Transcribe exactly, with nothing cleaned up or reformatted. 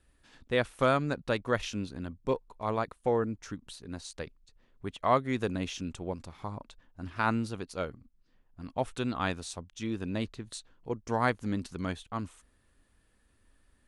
They affirm that digressions in a book are like foreign troops in a state, which argue the nation to want a heart and hands of its own, and often either subdue the natives or drive them into the most unfruitful.